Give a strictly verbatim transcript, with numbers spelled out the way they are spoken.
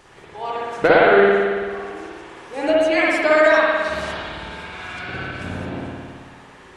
Battery. And let's hear it start up.